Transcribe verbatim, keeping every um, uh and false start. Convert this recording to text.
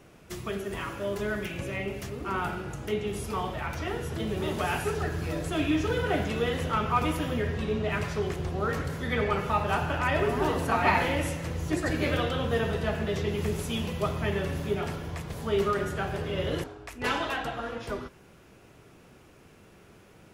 Quince and Apple, they're amazing. Um, they do small batches in the Midwest. So usually what I do is, um, obviously when you're eating the actual board, you're going to want to pop it up, but I always put it sideways okay. just to give it a little bit of a definition. You can see what kind of, you know, flavor and stuff it is. Now we'll add the artichoke.